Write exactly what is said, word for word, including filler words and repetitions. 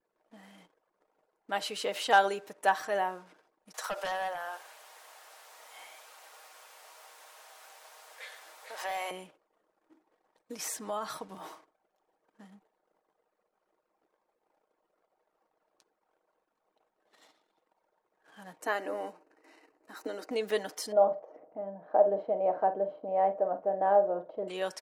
משהו שאפשר להיפתח אליו, להתחבר אליו. ולשמוח בו. נתנו, אנחנו נותנים ונותנות, כן, אחד לשני, אחד לשנייה, את המתנה הזאת של להיות